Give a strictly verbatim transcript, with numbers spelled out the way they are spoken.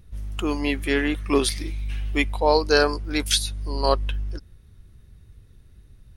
to me very closely. We call them lifts, not elevators.